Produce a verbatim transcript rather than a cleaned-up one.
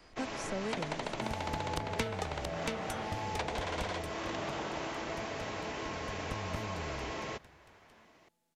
So it is.